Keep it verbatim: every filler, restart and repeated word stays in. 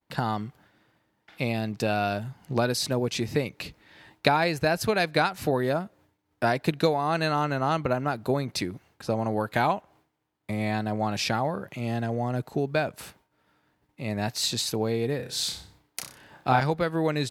com and uh, let us know what you think. Guys, that's what I've got for you. I could go on and on and on, but I'm not going to because I want to work out and I want to shower and I want a cool bev. And that's just the way it is. I hope everyone is